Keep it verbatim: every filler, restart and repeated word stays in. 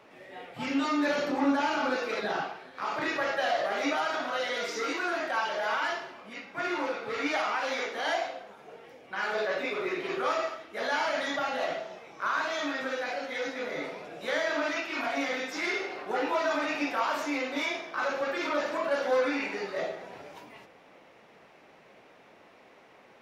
ஹிந்துங்கிற தூண் தான் நம்மளுக்கு எல்லாம். அப்படிப்பட்ட வழிபாடு முறைகளை செய்வதற்காக தான் இப்படி ஒரு பெரிய ஆலயத்தை நாங்கள் கட்டி கொண்டிருக்கின்றோம். எல்லாரும் நினைப்பாங்க ஆலயம் என்பது கட்டத்தை எடுத்துமே ஏழு மணிக்கு மணி அடிச்சு ஒன்பது மணிக்கு காசு எண்ணி அதை பொட்டிக்குள்ள கூட்டுற கோவில் இது இல்லை.